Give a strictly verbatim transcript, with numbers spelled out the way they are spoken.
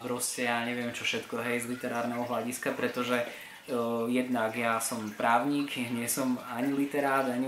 proste ja neviem čo všetko, hej, z literárneho hľadiska, pretože uh, jednak ja som právnik, nie som ani literát, ani